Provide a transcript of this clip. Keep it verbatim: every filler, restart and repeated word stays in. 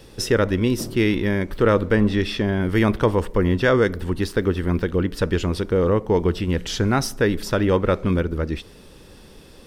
Sesja Rady Miejskiej, która odbędzie się wyjątkowo w poniedziałek, dwudziestego dziewiątego lipca bieżącego roku o godzinie trzynastej w sali obrad numer dwadzieścia.